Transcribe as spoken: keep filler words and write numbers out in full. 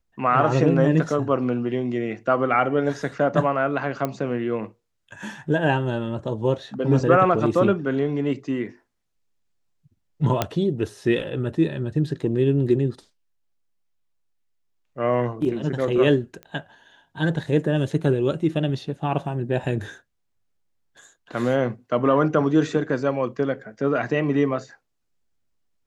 ما اعرفش العربية ان اللي أنا قيمتك نفسي. اكبر من مليون جنيه. طب العربيه اللي نفسك فيها طبعا اقل حاجه خمسة مليون. لا يا عم ما تقفرش، هما بالنسبه لي ثلاثة انا كويسين. كطالب مليون جنيه كتير. ما هو أكيد، بس ما ت- ما تمسك المليون جنيه اه وتطير. أنا وتمسكها وتروح. تخيلت، أنا تخيلت أنا ماسكها دلوقتي فأنا مش هعرف أعمل بيها حاجة. تمام. طب لو انت مدير شركه زي ما قلت لك هت- هتعمل ايه مثلا؟